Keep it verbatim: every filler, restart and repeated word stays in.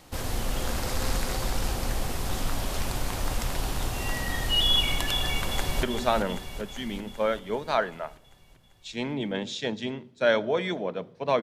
耶路撒冷的居民和犹大人呐、啊，请你们现今在我与我的葡萄